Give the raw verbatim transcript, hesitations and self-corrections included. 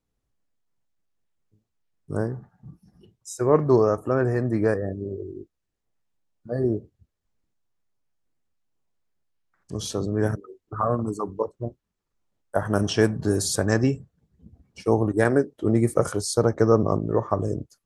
أيوة. بس برضو افلام الهندي جاي يعني. ايوه. بص يا زميلي، احنا نحاول نظبطها. احنا نشد السنه دي شغل جامد، ونيجي في اخر السنه كده ن- نروح على الهند.